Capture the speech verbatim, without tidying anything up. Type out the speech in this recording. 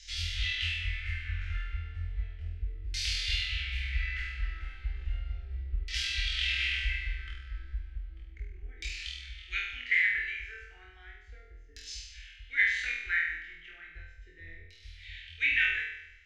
We know that